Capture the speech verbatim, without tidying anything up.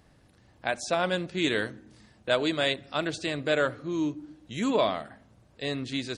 at Simon Peter, that we might understand better who you are in Jesus